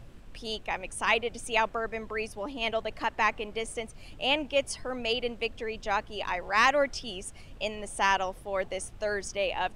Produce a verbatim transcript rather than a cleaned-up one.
Peak. I'm excited to see how Bourbon Breeze will handle the cutback in distance and gets her maiden victory jockey Irad Ortiz in the saddle for this Thursday of